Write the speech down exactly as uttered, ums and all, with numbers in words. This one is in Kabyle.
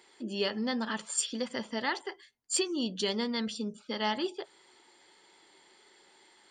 i d-yernan ɣer tsekla tatrart d tin yeǧǧan anamek n tetrarit